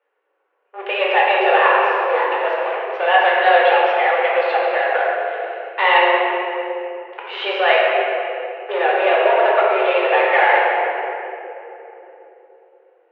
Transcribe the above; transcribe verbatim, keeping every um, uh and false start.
into, into the house yeah. at this point. So that's another jump scare. We get this jump scare of her. And she's like, you know, you know, what the fuck are you doing in the backyard?